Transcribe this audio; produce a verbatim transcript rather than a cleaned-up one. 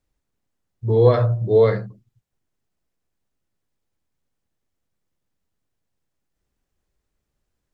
Boa, boa.